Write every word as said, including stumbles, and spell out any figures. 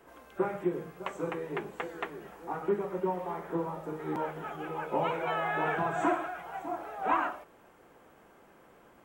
Thank you, City. And big up the door, Michael Anthony. Oh, yeah,